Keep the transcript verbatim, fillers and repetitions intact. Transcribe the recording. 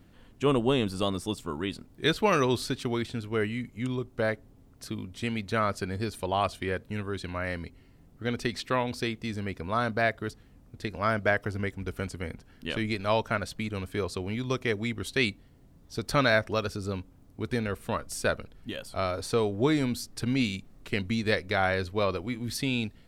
Jonah Williams is on this list for a reason. It's one of those situations where you, you look back to Jimmy Johnson and his philosophy at the University of Miami. We're going to take strong safeties and make them linebackers. We'll take linebackers and make them defensive ends. Yep. So you're getting all kind of speed on the field. So when you look at Weber State, it's a ton of athleticism within their front seven. Yes. Uh, so Williams, to me, can be that guy as well. That we, we've seen